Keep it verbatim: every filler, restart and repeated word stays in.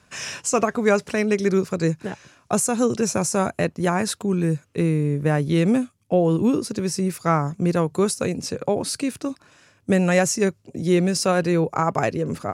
Så der kunne vi også planlægge lidt ud fra det. Ja. Og så hed det sig så, at jeg skulle øh, være hjemme året ud, så det vil sige fra midt august og ind til årsskiftet. Men når jeg siger hjemme, så er det jo arbejde hjemmefra.